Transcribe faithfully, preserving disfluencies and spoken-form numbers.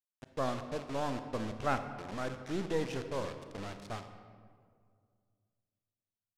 I had gone headlong from the platform, I drew de Jouffroy to my side.